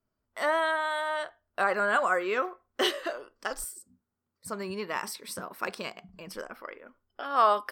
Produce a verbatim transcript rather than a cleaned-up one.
Uh, I don't know. Are you? That's something you need to ask yourself. I can't answer that for you. Oh,